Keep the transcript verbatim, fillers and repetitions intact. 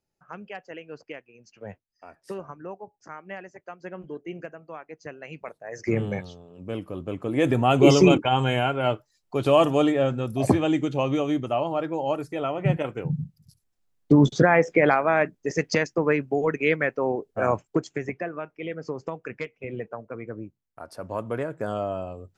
हम क्या चलेंगे उसके अगेंस्ट में। अच्छा। तो हम लोगों को सामने वाले से कम से कम दो तीन कदम तो आगे चलना ही पड़ता है इस गेम में। बिल्कुल बिल्कुल, ये दिमाग वालों का काम है यार। कुछ और बोली, दूसरी वाली कुछ हॉबी हॉबी बताओ हमारे को, और इसके अलावा क्या करते हो? दूसरा इसके अलावा जैसे चेस तो वही बोर्ड गेम है, तो हाँ। कुछ फिजिकल वर्क के लिए मैं सोचता हूँ क्रिकेट खेल लेता हूँ कभी कभी। अच्छा, बहुत बढ़िया। क्या